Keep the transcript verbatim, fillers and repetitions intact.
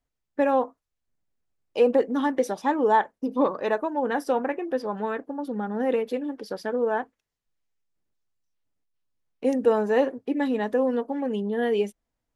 pero empe- nos empezó a saludar, tipo, era como una sombra que empezó a mover como su mano derecha y nos empezó a saludar. Entonces, imagínate uno como niño de diez